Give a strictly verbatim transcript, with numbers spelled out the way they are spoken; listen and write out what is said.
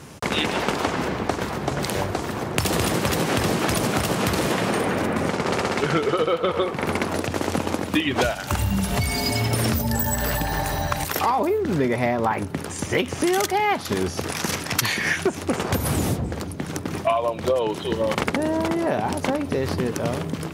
He can die. Oh, he was a nigga had like six seal caches. All them gold too, huh? Hell yeah, I'll take that shit though.